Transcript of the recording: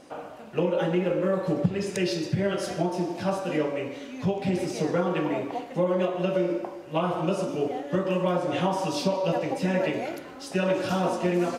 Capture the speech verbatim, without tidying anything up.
Lord, I need a miracle. Police stations, parents wanting custody of me, court cases surrounding me, growing up living life miserable, burglarizing houses, shoplifting, tagging, stealing cars, getting up